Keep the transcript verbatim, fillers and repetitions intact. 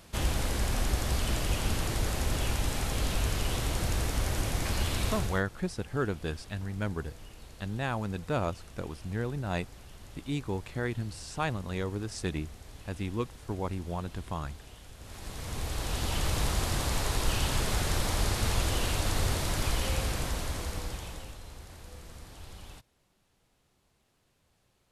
Somewhere Chris had heard of this and remembered it, and now in the dusk that was nearly night, the eagle carried him silently over the city as he looked for what he wanted to find.